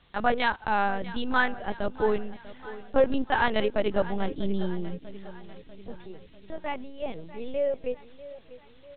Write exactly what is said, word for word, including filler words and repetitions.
banyak uh, demand ataupun permintaan daripada gabungan ini. Okay. So tadi kan bila